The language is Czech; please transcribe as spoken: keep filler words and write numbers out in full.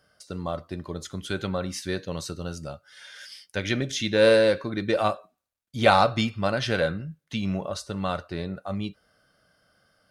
Aston Martin, konec konců je to malý svět, ono se to nezdá. Takže mi přijde, jako kdyby a já být manažerem týmu Aston Martin a mít